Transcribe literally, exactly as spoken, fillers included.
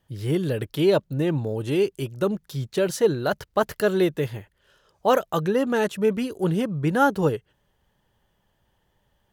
ये लड़के अपने मोजे एकदम कीचड़ से लथपथ कर लेते हैं और अगले मैच में भी उन्हें बिना धोए